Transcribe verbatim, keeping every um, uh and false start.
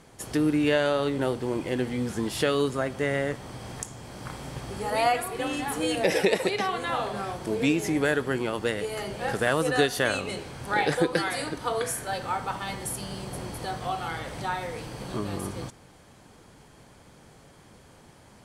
Studio, you know, doing interviews and shows like that. You gotta ask B E T. We don't know. Well, B E T better bring y'all back, because that was a good show. Right. But we do post like our behind the scenes and stuff on our diary. You know, mm-hmm. guys can